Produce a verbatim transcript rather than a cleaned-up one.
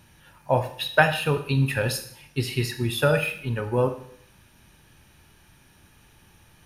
Of special interest is his research in the world